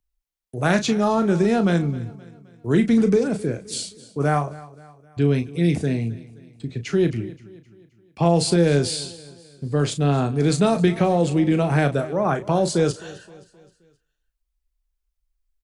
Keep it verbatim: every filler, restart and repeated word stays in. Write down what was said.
latching on to them and reaping the benefits without doing anything to contribute. Paul says in verse nine, it is not because we do not have that right. Paul says,